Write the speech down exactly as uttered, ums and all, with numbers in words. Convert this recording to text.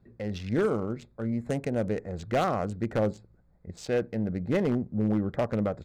as yours, or are you thinking of it as God's? Because it said in the beginning, when we were talking about the